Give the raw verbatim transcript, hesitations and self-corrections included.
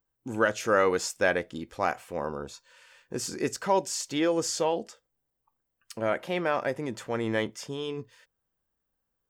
retro aesthetic-y platformers. This is, it's called Steel Assault. Uh, it came out, I think, in twenty nineteen.